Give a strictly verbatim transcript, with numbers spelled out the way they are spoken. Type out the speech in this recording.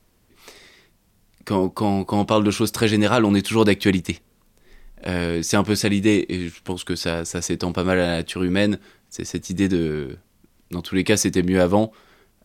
Quand, quand, quand on parle de choses très générales, on est toujours d'actualité. Euh, c'est un peu ça l'idée, et je pense que ça, ça s'étend pas mal à la nature humaine. C'est cette idée de... Dans tous les cas, c'était mieux avant.